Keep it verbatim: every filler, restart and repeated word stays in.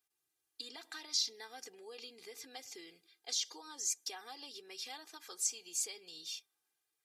Ilaq arrac-nneɣ ad mwalin d atmaten acku azekka ala gma-k ara tafeḍ s idisan-ik.